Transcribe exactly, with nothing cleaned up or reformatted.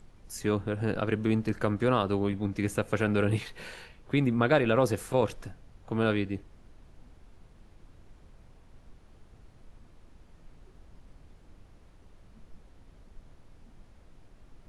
Lazio, eh, avrebbe vinto il campionato con i punti che sta facendo Ranieri. Quindi magari la rosa è forte, come la vedi?